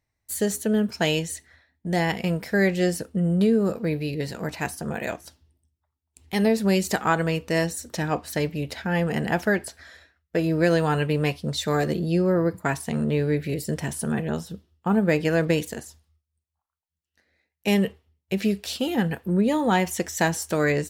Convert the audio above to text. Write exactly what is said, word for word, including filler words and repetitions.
system in place that encourages new reviews or testimonials. And there's ways to automate this to help save you time and efforts, but you really want to be making sure that you are requesting new reviews and testimonials on a regular basis. And if you can, real life success stories